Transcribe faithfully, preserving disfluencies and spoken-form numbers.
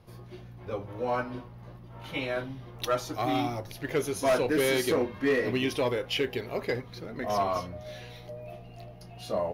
the one can recipe. Ah, it's because this is so this big. Is so and, big. And we used all that chicken. Okay, so that makes um, sense. So